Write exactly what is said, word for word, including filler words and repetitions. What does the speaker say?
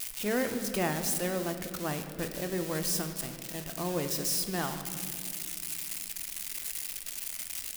Here it was gas, there electric light, but everywhere something, and always a smell.